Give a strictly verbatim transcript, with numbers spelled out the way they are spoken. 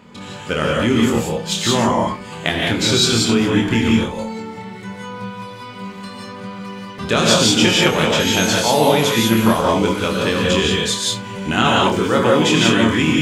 that are beautiful, strong, and consistently repeatable. Dust and chip collection has always been a problem with dovetail jigs. Now, with the revolutionary V